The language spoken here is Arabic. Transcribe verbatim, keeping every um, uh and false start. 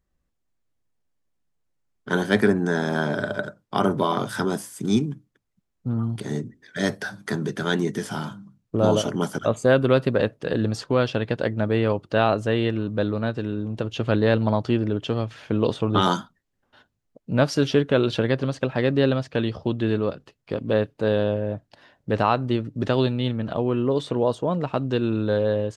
انا فاكر ان آه، اربع خمس سنين مم. كانت بقت كان بتمانية تسعة لا لا، اتناشر مثلا. اصل هي دلوقتي بقت اللي مسكوها شركات اجنبيه وبتاع، زي البالونات اللي انت بتشوفها، اللي هي المناطيد اللي بتشوفها في الاقصر دي. اه. نفس الشركه، الشركات اللي ماسكه الحاجات دي هي اللي ماسكه اليخوت دي دلوقتي، ك- بقت آه، بتعدي، بتاخد النيل من اول الاقصر واسوان لحد ال-